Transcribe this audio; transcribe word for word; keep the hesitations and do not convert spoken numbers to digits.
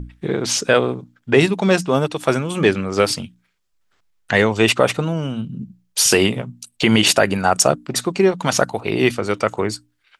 Eu, eu- desde o começo do ano eu tô fazendo os mesmos, assim. Aí eu vejo que eu acho que eu não sei, eu fiquei meio estagnado, sabe? Por isso que eu queria começar a correr, fazer outra coisa.